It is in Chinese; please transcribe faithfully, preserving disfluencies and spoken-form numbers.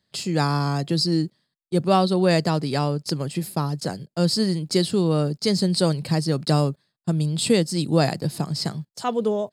去啊，就是也不知道说未来到底要怎么去发展，而是你接触了健身之后，你开始有比较很明确自己未来的方向。差不多